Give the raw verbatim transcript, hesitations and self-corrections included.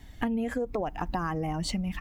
อันนี้คือตรวจอาการแล้วใช่ไหมคะ